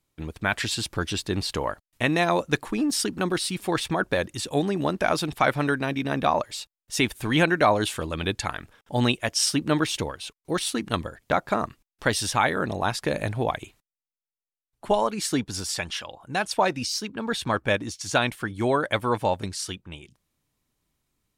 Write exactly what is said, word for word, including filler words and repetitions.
with mattresses purchased in-store. And now, the Queen Sleep Number C four Smart Bed is only one thousand five hundred ninety-nine dollars. Save three hundred dollars for a limited time, only at Sleep Number stores or sleep number dot com. Prices higher in Alaska and Hawaii. Quality sleep is essential, and that's why the Sleep Number Smart Bed is designed for your ever-evolving sleep need.